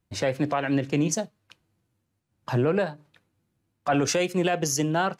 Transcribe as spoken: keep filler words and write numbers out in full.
شايفني طالع من الكنيسة؟ قال له لا. قال له شايفني لابس زنار